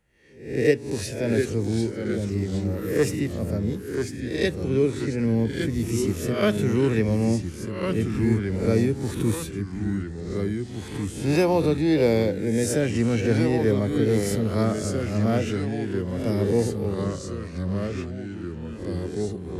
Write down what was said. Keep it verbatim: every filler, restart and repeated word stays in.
Être pour certains d'entre vous qui vont en famille, être pour d'autres aussi les moments plus difficiles. Ce n'est pas toujours les moments les plus joyeux pour tous. Nous avons entendu le, le message dimanche dernier de ma collègue Sandra Ramage par rapport au